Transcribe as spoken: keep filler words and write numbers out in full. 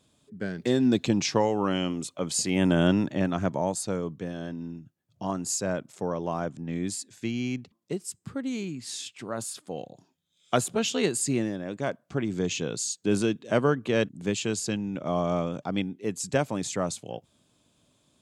been in the control rooms of C N N, and I have also been on set for a live news feed. It's pretty stressful, especially at C N N. It got pretty vicious. Does it ever get vicious? And uh, I mean, it's definitely stressful.